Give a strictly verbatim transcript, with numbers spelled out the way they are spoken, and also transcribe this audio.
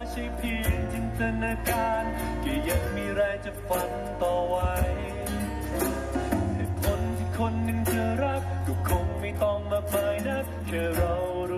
ไม่ใช่เพียงจินตนาการแค่ยังมีแรงจะฝันต่อไว้เหตุผลที่คนหนึ่งจะรักก็คงไม่ต้องมากมายนักแค่เรา